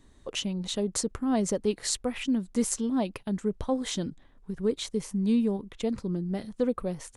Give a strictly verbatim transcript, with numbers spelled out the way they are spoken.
watching showed surprise at the expression of dislike and repulsion with which this New York gentleman met the request